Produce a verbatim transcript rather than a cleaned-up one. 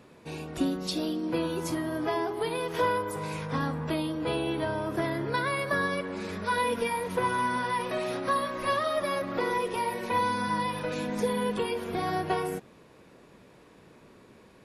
Teaching me to love with hands, helping me open my mind. I can fly, I'm proud that I can try to give the best.